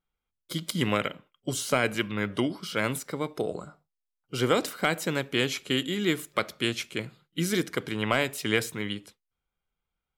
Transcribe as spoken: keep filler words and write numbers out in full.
Кикимора – усадебный дух женского пола. Живет в хате на печке или в подпечке, изредка принимает телесный вид.